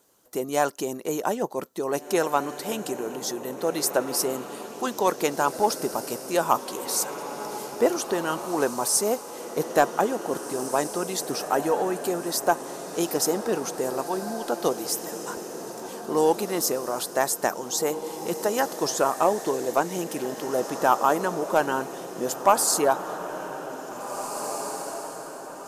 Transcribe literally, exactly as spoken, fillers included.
jälkeen ei ajokortti ole kelvannut henkilöllisyyden todistamiseen kuin korkeintaan postipakettia hakiessa. Perusteena on kuulemma se, että ajokortti on vain todistus ajo-oikeudesta, eikä sen perusteella voi muuta todistella. Looginen seuraus tästä on se, että jatkossa autoilevan henkilön tulee pitää aina mukanaan myös passia